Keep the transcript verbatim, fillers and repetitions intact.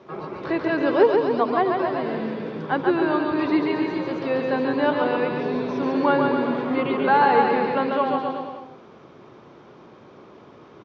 Très très heureuse, c'est normal. Un peu, un peu gênée aussi parce que c'est un honneur euh, qui, selon moi, ne mérite pas et que plein de gens